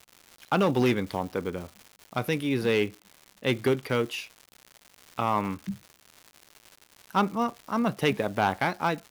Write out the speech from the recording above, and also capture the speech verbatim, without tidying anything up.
I don't believe in Tom Thibodeau. I think he's a a good coach. Um, I'm well, I'm gonna take that back. I, I